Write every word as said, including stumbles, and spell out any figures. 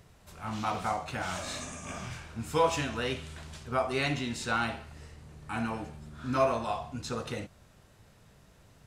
I'm mad about cars. Unfortunately, about the engine side, I know not a lot until I came